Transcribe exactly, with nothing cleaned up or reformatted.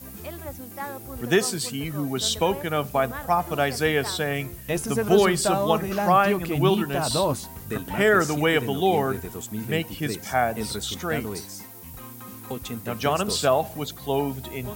For this is he who was spoken of by the prophet Isaiah, saying, the voice of one crying in the wilderness, prepare the way of the Lord, make his paths straight. Now John himself was clothed in